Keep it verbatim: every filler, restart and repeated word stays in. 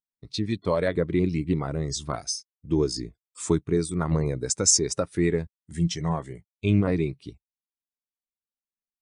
Vitória Gabrieli Guimarães Vaz, doze, foi preso na manhã desta sexta-feira, vinte e nove, em Mairenque.